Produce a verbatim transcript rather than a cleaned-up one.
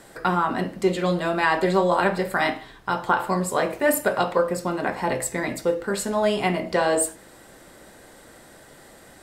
um, a digital nomad. There's a lot of different uh, platforms like this, but Upwork is one that I've had experience with personally, and it does